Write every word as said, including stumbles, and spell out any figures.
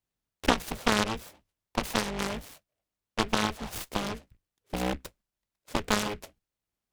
Gall y ffordd, gwasanaeth, y ddau fostern, fod, llygad.